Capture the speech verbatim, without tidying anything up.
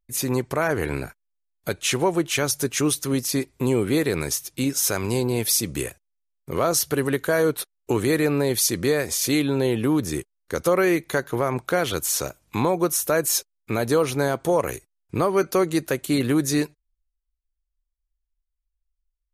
неправильно, отчего вы часто чувствуете неуверенность и сомнение в себе. Вас привлекают уверенные в себе сильные люди, которые, как вам кажется, могут стать надежной опорой, но в итоге такие люди